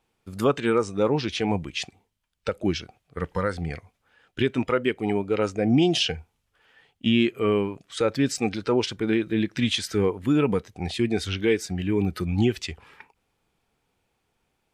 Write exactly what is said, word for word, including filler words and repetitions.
в два-три раза дороже, чем обычный. Такой же по размеру. При этом пробег у него гораздо меньше. И, соответственно, для того, чтобы это электричество выработать, на сегодня сжигается миллионы тонн нефти.